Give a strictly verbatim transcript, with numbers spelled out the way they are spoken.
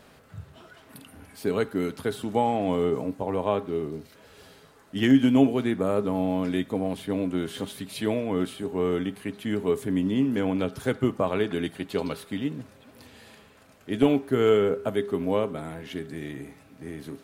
C'est vrai que très souvent, euh, on parlera de... Il y a eu de nombreux débats dans les conventions de science-fiction euh, sur euh, l'écriture féminine, mais on a très peu parlé de l'écriture masculine. Et donc, euh, avec moi, ben, j'ai des, des,